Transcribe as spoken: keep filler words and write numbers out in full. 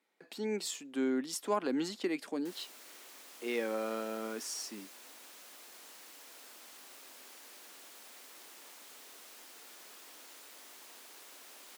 de l'histoire de la musique électronique. Et euh, c'est...